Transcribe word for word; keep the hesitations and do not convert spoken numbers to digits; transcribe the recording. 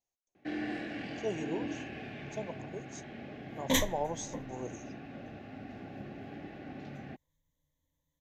Tagrudt taneqqiṭ ɣef tameɣrast n ubrid.